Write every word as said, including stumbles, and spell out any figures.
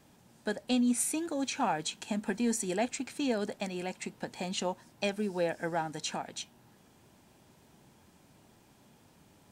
But any single charge can produce the electric field and electric potential everywhere around the charge.